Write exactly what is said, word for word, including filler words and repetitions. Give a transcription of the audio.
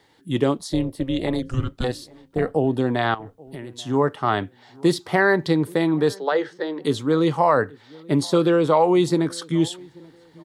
You don't seem to be any good at this. They're older now, and it's your time. This parenting thing, this life thing is really hard. And so there is always an excuse.